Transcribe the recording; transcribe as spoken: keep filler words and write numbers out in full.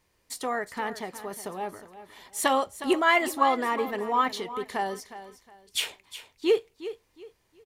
historic context whatsoever. So you might as well not even watch it, because you, you,